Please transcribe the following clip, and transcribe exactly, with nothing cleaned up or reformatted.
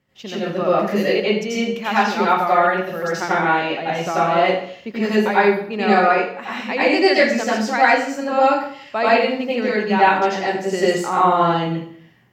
of the book, because it, it did catch me off guard the first time I, I saw it, because I, you know, I, I, I think that there'd be some surprises in the book, but I didn't think there would be that much emphasis on